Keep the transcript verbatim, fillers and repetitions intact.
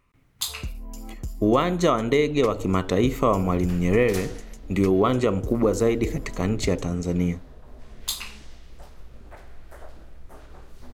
Uwanja wa ndege wa kimataifa wa Mwalimu Nyerere ndio uwanja mkubwa zaidi katika nchi ya Tanzania.